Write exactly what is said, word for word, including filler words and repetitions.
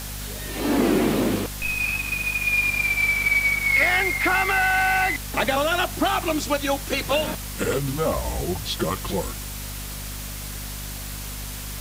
Incoming! I got a lot of problems with you people. And now, Scott Clark.